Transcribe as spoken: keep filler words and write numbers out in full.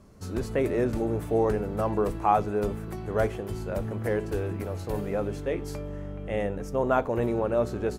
So this state is moving forward in a number of positive directions uh, compared to you know some of the other states, and it's no knock on anyone else. It's just